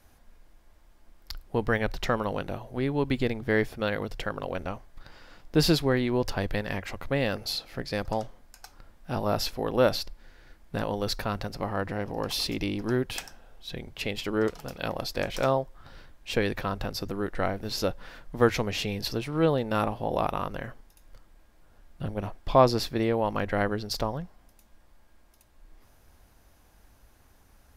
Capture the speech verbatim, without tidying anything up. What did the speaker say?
we'll bring up the terminal window. We will be getting very familiar with the terminal window. This is where you will type in actual commands. For example, ls for list. That will list contents of a hard drive, or cd root. So you can change the root, then ls-l, show you the contents of the root drive. This is a virtual machine, so there's really not a whole lot on there. I'm going to pause this video while my driver is installing.